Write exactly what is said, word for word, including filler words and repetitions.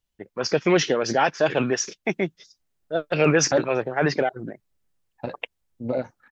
بس كان في مشكله، بس قعدت في اخر ديسك. اخر ديسك حلو. خلاص، محدش كان عارفني. بقى